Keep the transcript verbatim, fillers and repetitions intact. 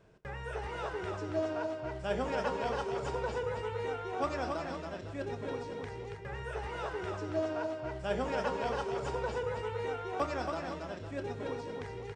나 형이랑 형이랑 형이랑 나랑 나랑 듀엣하고 나 형이랑 형이랑 형이랑 형이랑 나랑 듀엣하고